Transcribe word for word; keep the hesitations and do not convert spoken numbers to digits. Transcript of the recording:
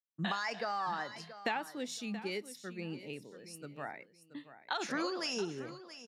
My God. That's what she gets for being ableist, the bride. Oh, truly. Totally.